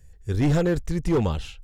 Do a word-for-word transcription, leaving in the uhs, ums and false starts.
রিহানের তৃতীয় মাস।